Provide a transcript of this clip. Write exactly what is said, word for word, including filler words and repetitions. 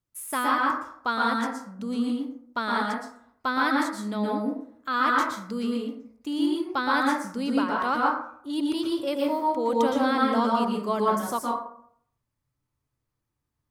सात पाँच दुई पाँच पाँच नौ आठ दुई तिन पाँच दुईबाट इपिएफओ पोर्टलमा लगइन गर्न सक्छु।